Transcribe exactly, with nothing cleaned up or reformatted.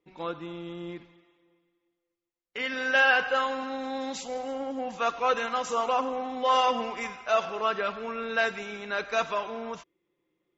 قدير إلا تنصروه فقد نصره الله إذ أخرجه الذين كفروا